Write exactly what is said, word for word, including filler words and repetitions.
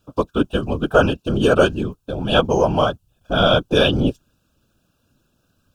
по сути, в музыкальной семье родился. У меня была мать, э, пианист.